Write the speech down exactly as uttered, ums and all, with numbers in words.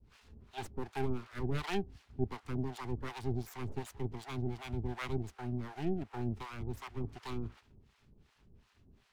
es portar el barri i per tant doncs adequar les distàncies que els nens i les nenes del barri es poden gaudir i poden agafar pràcticament